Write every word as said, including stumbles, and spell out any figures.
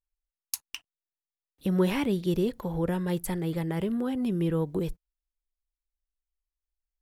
ĩmwe harĩ igĩrĩ kũhũra maita na igana rĩmwe nĩ mĩrongo ĩtatũ.